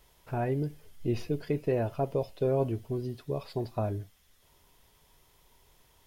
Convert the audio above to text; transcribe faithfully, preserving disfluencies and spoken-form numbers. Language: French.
Heim est secrétaire-rapporteur du Consistoire central.